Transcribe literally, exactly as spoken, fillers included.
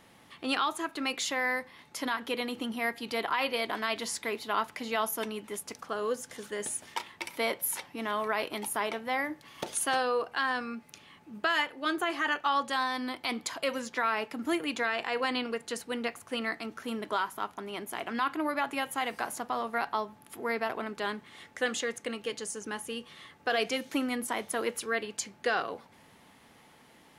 And you also have to make sure to not get anything here. If you did, I did, and I just scraped it off because you also need this to close because this fits, you know, right inside of there. So, um, but once I had it all done and t it was dry, completely dry, I went in with just Windex cleaner and cleaned the glass off on the inside. I'm not going to worry about the outside. I've got stuff all over it. I'll worry about it when I'm done because I'm sure it's going to get just as messy. But I did clean the inside, so it's ready to go.